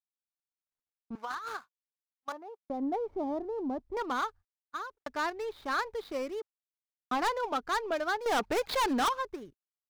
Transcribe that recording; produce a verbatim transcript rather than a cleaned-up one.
વાહ! મને ચેન્નઈ શહેરની મધ્યમાં આ પ્રકારની શાંત શેરીમાં ભાડાનું મકાન મળવાની અપેક્ષા નહોતી.